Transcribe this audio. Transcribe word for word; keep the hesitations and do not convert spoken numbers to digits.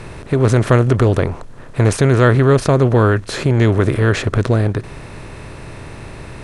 It was in front of the building, and as soon as our hero saw the words, he knew where the airship had landed.